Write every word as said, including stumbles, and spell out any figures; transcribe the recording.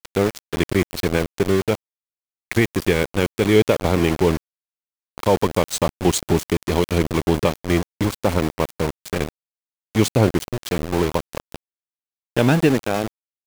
eli kriittisiä näyttelyitä. Kriittisiä näyttelijöitä, vähän niin kuin kaupan kassa, bussikuskit ja hoitohenkilökunta, niin just tähän vastaukseen, just tähän kysymykseen mulla ei vastaukseen. Ja mä en tietenkään